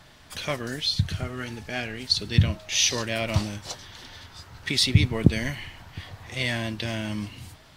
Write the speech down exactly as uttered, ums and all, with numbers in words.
covers covering the battery so they don't short out on the P C B board there, and um,